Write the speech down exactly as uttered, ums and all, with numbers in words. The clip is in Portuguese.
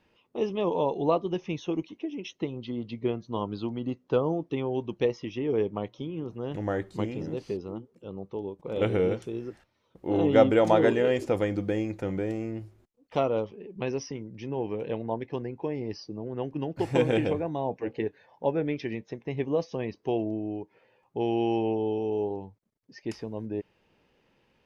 Mas, meu, ó, o lado defensor, o que que a gente tem de, de grandes nomes? O Militão, tem o do P S G, é Marquinhos, né? O Marquinhos em Marquinhos. defesa, né? Eu não tô louco. É, em Aham. defesa. O É, e, Gabriel meu, Magalhães é- estava indo bem também. cara, mas assim, de novo, é um nome que eu nem conheço. Não, não, não tô falando que ele joga mal, porque, obviamente, a gente sempre tem revelações. Pô, o. O. Esqueci o nome dele.